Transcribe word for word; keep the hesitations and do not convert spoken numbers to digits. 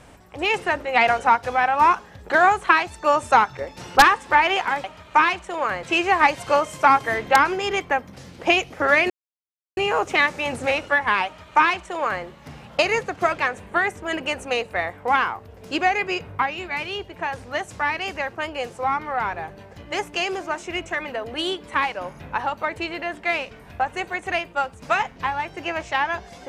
And here's something I don't talk about a lot. Girls high school soccer. Last Friday, our five to one. Teja High School soccer dominated the perennial champions Mayfair High, five to one. It is the program's first win against Mayfair. Wow. You better be, are you ready? Because this Friday, they're playing against La Mirada. This game is what should determine the league title. I hope our teacher does great. That's it for today, folks. But I like to give a shout out to